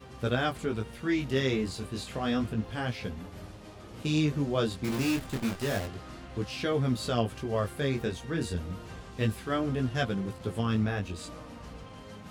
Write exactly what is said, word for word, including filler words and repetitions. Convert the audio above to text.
that after the three days of his triumphant passion, he who was believed to be dead would show himself to our faith as risen, enthroned in heaven with divine majesty.